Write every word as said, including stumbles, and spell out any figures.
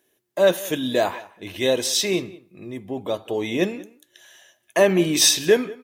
Afellaḥ gar sin n ibugaṭuten am yislem